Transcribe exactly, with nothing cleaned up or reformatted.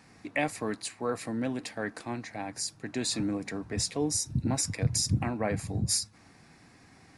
The efforts were for military contracts producing military pistols, muskets and rifles.